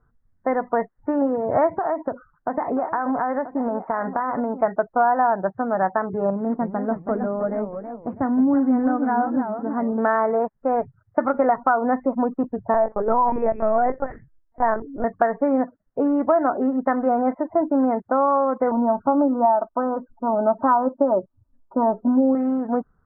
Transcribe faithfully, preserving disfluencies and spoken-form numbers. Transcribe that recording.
Pero pues sí, eso, eso. O sea, y a, a ver, sí me encanta, me encanta toda la banda sonora también, me encantan los colores, están muy bien logrados los, los animales, que, o sea, porque la fauna sí es muy típica de Colombia, todo eso, o sea, me parece bien. Y bueno, y, y también ese sentimiento de unión familiar, pues, que uno sabe que, que es muy, muy